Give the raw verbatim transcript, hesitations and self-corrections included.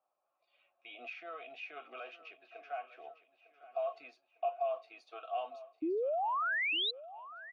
The insurer-insured relationship is contractual. Parties are parties to an arms